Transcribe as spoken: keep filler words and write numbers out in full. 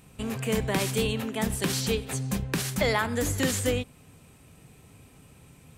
Denke, bei dem ganzen Shit landest du sicher.